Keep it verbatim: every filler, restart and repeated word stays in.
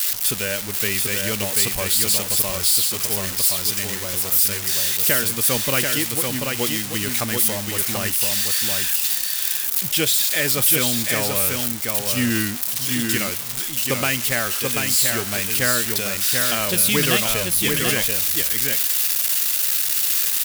to that would be that, that you're not supposed to sympathise with or empathise in any way with the characters of the film. But I get what, you, what you, where you're coming from with like, just as a film goer, you you know the main character, the main character, your main character, whether or not whether or not, yeah, exactly.